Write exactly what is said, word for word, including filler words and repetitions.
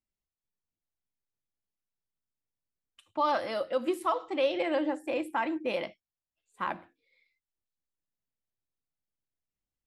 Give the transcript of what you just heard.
Pô, eu, eu vi só o trailer, eu já sei a história inteira, sabe?